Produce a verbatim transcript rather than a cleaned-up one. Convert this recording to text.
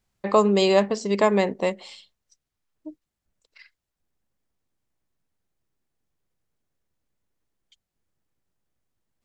conmigo específicamente.